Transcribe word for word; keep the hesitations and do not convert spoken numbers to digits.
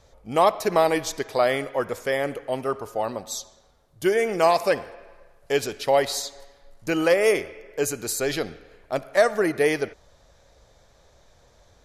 not to manage decline or defend underperformance. Doing nothing is a choice. Delay is a decision. And every day that